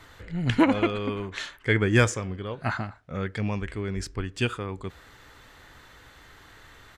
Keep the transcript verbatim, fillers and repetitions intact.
Когда я сам играл, команда КВН из политеха, у которой